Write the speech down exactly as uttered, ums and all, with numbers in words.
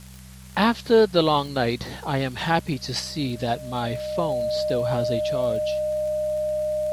After the long night, I am happy to see that my phone still has a charge.